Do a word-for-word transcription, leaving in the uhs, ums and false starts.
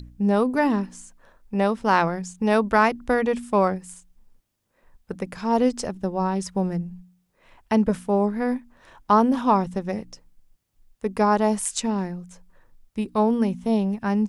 No grass, no flowers, no bright-birded forest, but the cottage of the wise woman, and before her, on the hearth of it, the goddess child, the only thing unchanged.